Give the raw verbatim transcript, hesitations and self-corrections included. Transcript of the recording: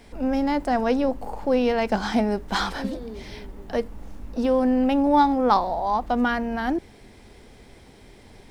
ไม่แน่ใจว่ายูคุยอะไรกับใครหรือเปล่าแบบเออยูไม่ง่วงหรอประมาณนั้น